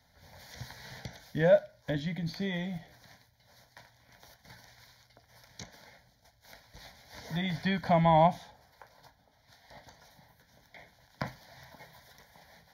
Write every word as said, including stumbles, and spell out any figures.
Yeah, as you can see, these do come off.